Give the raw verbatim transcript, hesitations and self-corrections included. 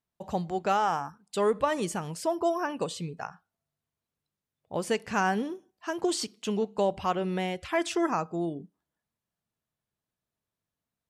건보가 절반 이상 성공한 것입니다. 어색한 한국식 중국어 발음에 탈출하고